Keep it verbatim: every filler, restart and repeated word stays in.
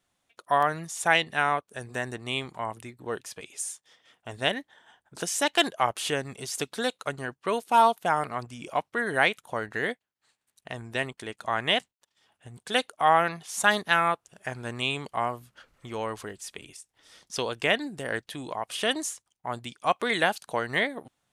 on sign out and then the name of the workspace. And then the second option is to click on your profile found on the upper right corner and then click on it and click on sign out and the name of your workspace. So again, there are two options. On the upper left corner,